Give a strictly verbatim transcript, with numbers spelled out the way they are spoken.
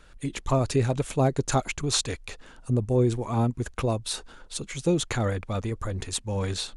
Each party had a flag attached to a stick, and the boys were armed with clubs, such as those carried by the apprentice boys.